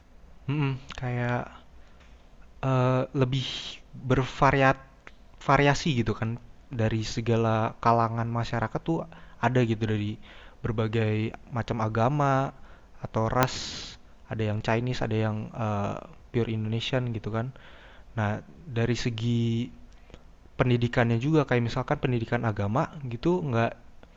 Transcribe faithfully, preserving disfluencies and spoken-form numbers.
Mm-mm, kayak eh, lebih bervariat variasi gitu kan dari segala kalangan masyarakat tuh ada gitu dari berbagai macam agama atau ras, ada yang Chinese, ada yang eh, pure Indonesian gitu kan. Nah, dari segi pendidikannya juga kayak misalkan pendidikan agama gitu nggak